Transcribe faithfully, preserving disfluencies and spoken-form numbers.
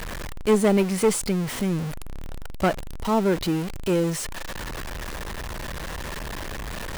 is an existing thing, but poverty is